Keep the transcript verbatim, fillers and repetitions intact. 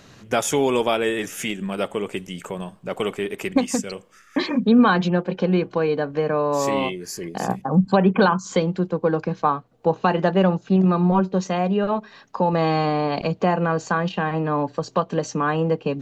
Da solo vale il film, da quello che dicono, da quello che, che dissero. Immagino perché lui poi è davvero Sì, sì, sì. eh, un po' di classe in tutto quello che fa. Può fare davvero un film molto serio come Eternal Sunshine of a Spotless Mind, che